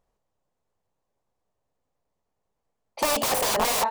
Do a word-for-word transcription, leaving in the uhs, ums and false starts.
ठीक है सर, मैं